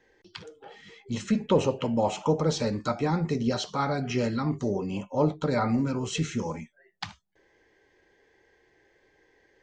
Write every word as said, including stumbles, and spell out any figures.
Il fitto sottobosco presenta piante di asparagi e lamponi, oltre a numerosi fiori.